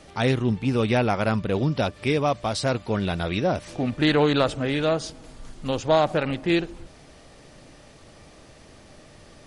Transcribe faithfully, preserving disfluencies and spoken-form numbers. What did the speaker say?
Ha irrumpido ya la gran pregunta: ¿qué va a pasar con la Navidad? Cumplir hoy las medidas nos va a permitir